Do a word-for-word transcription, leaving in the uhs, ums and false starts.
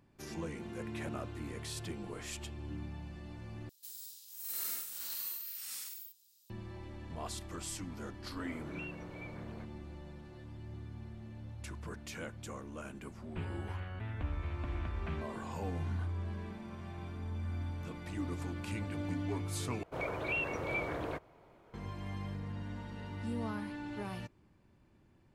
Flame that cannot be extinguished. Must pursue their dream. To protect our land of Wu. Our home. The beautiful kingdom we worked so... You are right.